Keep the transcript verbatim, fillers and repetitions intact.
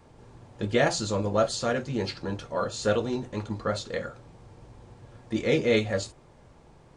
The gases on the left side of the instrument are acetylene and compressed air. The A A has